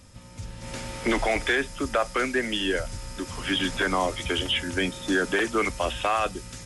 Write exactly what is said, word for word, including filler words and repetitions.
No contexto da pandemia do covid dezenove, que a gente vivencia desde o ano passado,